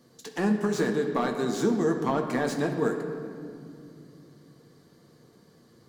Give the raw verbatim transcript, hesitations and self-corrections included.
and presented by the Zoomer Podcast Network.